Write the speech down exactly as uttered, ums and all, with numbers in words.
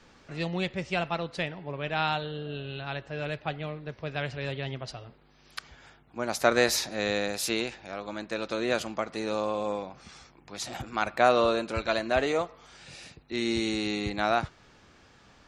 Ha sido muy especial para usted, ¿no? Volver al, al Estadio del Español después de haber salido allí el año pasado. Buenas tardes. Eh, sí, ya lo comenté el otro día, es un partido pues marcado dentro del calendario y nada.